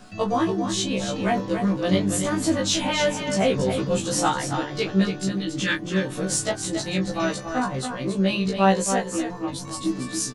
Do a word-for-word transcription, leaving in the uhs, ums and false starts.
A wild cheer rent the room, and instanter the chairs and tables were pushed aside, but Dick Middleton and Jack Norfolk stepped into the improvised prize ring made by the set across the stoops.